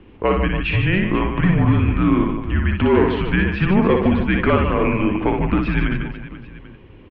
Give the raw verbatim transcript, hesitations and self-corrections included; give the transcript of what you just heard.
Albenicii, în primul rând, iubitor al studenților, a fost decan al facultății de mediu.